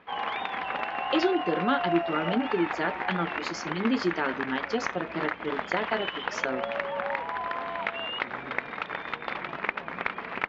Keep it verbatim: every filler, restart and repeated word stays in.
És un terme habitualment utilitzat en el processament digital d'imatges per caracteritzar cada píxel.